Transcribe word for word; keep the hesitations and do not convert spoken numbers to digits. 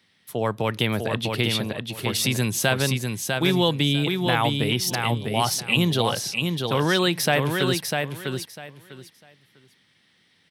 For Board Game with for Education, Game with Education for season seven, for season seven, we will be we will now be based now in based Los Angeles. Los Angeles. So we're really excited. So we're really for this, excited for this.